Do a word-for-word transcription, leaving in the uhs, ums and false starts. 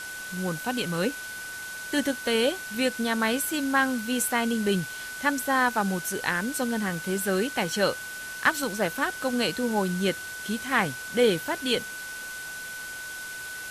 nguồn phát điện mới. Từ thực tế, việc nhà máy xi măng V S I Ninh Bình tham gia vào một dự án do Ngân hàng Thế giới tài trợ, áp dụng giải pháp công nghệ thu hồi nhiệt khí thải để phát điện